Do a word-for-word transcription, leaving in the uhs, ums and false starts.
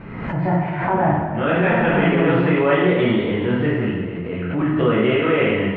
O sea, a ver. No es la exterminación, entonces igual el, entonces el, el culto del héroe en el